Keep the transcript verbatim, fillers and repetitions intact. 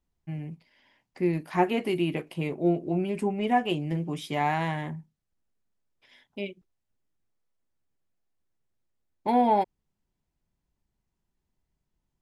음, 그 가게들이 이렇게 오, 오밀조밀하게 있는 곳이야. 예. 어,